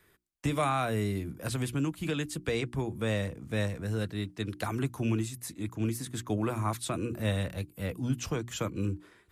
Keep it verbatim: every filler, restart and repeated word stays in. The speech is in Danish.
Det var, øh, altså hvis man nu kigger lidt tilbage på, hvad, hvad, hvad hedder det, den gamle kommunist, kommunistiske skole har haft sådan af, af, af udtryk, sådan